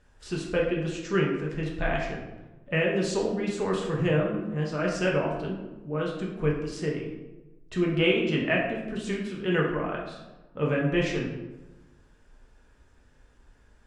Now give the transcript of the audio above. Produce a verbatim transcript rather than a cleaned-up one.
suspected the strength of his passion, and the sole resource for him, as I said often, was to quit the city, to engage in active pursuits of enterprise, of ambition.